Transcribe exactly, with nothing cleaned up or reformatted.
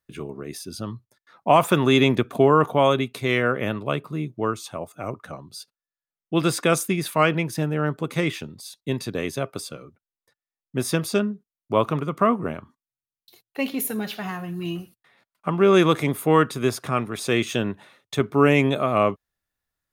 individual racism, often leading to poorer quality care and likely worse health outcomes. We'll discuss these findings and their implications in today's episode. Miz Simpson, welcome to the program. Thank you so much for having me. I'm really looking forward to this conversation to bring uh,